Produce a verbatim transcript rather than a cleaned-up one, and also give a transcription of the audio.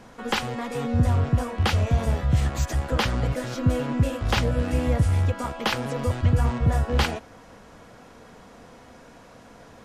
was when I didn't know no better. I stuck around because you made me curious. You bought me things and wrote me long love letters.